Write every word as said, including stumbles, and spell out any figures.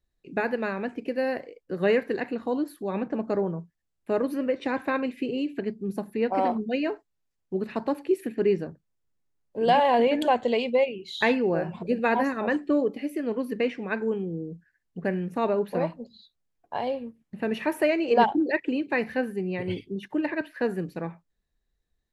بعد ما عملت كده غيرت الاكل خالص وعملت مكرونه. فالرز ما بقتش عارفه اعمل فيه ايه، فجيت مصفياه كده اه. من الميه وجيت حطاه في كيس في الفريزر. جيت لا يعني يطلع بعدها تلاقيه بايش ايوه جيت بعدها ومحصص. عملته، تحسي ان الرز بايش ومعجون و... وكان صعب قوي بصراحه. وحش. ايوه. فمش حاسه يعني ان لا. كل الاكل ينفع يتخزن، يعني مش كل حاجه بتتخزن بصراحه.